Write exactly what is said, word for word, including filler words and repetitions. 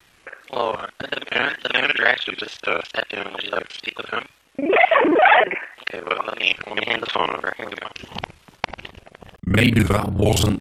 Oh, did the, parent, the manager actually just uh, stepped in and would you like to speak with him? Yes, I would. Okay, well, let me, let me hand the phone over. Here we go. Maybe that wasn't